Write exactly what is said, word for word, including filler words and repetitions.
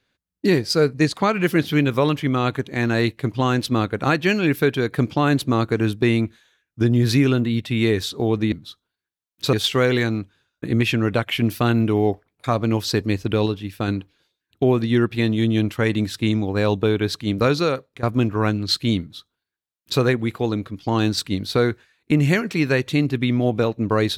Yeah, so there's quite a difference between a voluntary market and a compliance market. I generally refer to a compliance market as being the New Zealand E T S or the so Australian Emission Reduction Fund or Carbon Offset Methodology Fund or the European Union Trading Scheme or the Alberta Scheme. Those are government-run schemes. So they, we call them compliance schemes. So inherently, they tend to be more belt and braces.